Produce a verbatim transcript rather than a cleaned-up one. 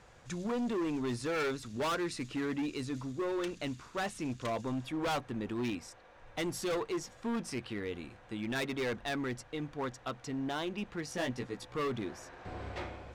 Dwindling reserves, water security is a growing and pressing problem throughout the Middle East. And so is food security. The United Arab Emirates imports up to ninety percent of its produce.